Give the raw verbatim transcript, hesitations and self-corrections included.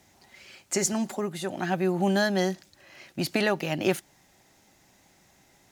Til sådan nogle produktioner har vi jo hundrede med. Vi spiller jo gerne efter.